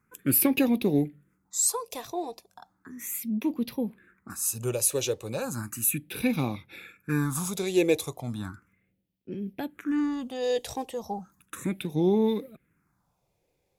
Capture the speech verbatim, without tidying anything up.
cent quarante euros. cent quarante ? C'est beaucoup trop. C'est de la soie japonaise, un tissu très rare. Euh, vous voudriez mettre combien ? Pas plus de trente euros. trente euros.